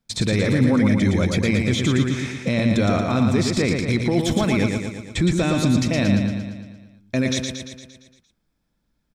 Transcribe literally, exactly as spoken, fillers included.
Today, every morning I do uh, Today in History, and uh, on this date, April twentieth, two thousand ten, an ex